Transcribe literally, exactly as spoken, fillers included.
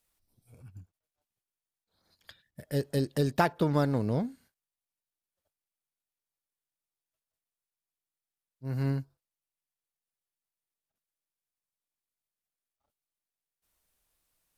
El, el- el tacto humano, ¿no? Ujú.